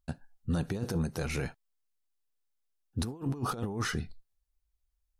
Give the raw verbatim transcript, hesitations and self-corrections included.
на пятом этаже. Двор был хороший.